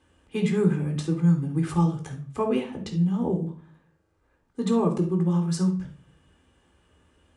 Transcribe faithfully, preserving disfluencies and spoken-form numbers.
He drew her into the room, and we followed them, for we had to know. The door of the boudoir was open.